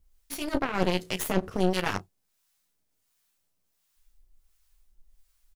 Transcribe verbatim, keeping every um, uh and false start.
Nothing about it except clean it up.